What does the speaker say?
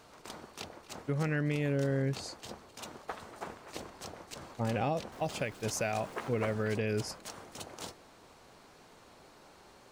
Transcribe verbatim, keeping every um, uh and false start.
two hundred meters. Fine, I'll, I'll check this out, whatever it is.